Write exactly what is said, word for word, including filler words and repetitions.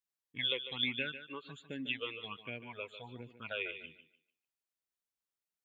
En la actualidad no se están llevando a cabo las obras para ello.